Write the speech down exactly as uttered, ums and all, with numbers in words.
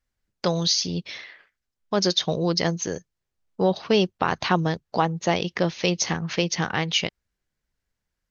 东西或者宠物这样子，我会把它们关在一个非常非常安全。